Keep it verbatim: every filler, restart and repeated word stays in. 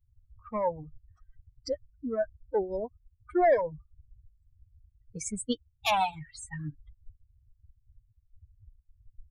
crawl, d r o crawl. This is the air sound.